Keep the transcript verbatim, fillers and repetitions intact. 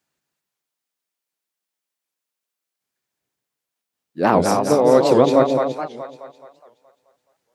Ya aslında o açıdan bak